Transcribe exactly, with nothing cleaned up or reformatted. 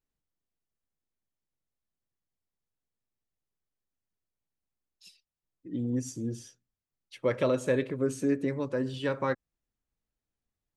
Isso, isso. Tipo, aquela série que você tem vontade de apagar.